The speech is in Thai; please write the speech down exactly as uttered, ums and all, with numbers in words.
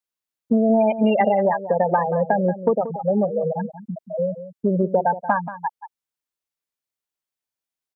มีมีอะไรอยากจะระบายไหมตอนนี้พูดออกมาไม่หมดเลยนะยินดีจะรับฟัง